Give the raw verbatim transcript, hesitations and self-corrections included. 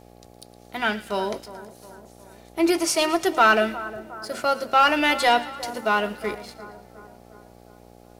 and unfold, and do the same with the bottom, so fold the bottom edge up to the bottom crease.